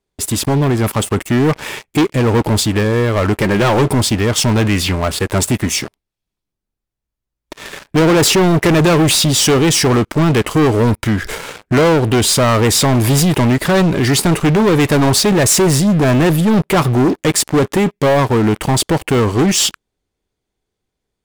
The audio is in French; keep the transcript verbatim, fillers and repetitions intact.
investissement dans les infrastructures et elle reconsidère, le Canada reconsidère son adhésion à cette institution. Les relations Canada-Russie seraient sur le point d'être rompues. Lors de sa récente visite en Ukraine, Justin Trudeau avait annoncé la saisie d'un avion cargo exploité par le transporteur russe